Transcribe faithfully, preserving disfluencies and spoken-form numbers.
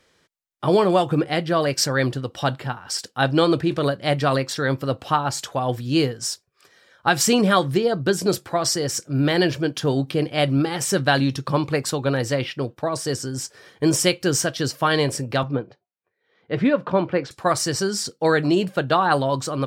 I want to welcome Agile X R M to the podcast. I've known the people at Agile X R M for the past twelve years. I've seen how their business process management tool can add massive value to complex organizational processes in sectors such as finance and government. If you have complex processes or a need for dialogues on the